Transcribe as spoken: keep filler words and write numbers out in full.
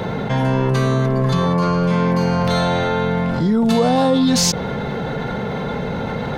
You wear your